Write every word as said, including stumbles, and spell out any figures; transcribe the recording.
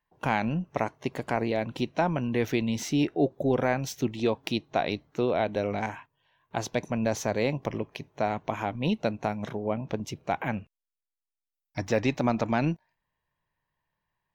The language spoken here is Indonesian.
kan praktik kekaryaan kita mendefinisi ukuran studio kita itu adalah aspek mendasar yang perlu kita pahami tentang ruang penciptaan. Nah, jadi teman-teman,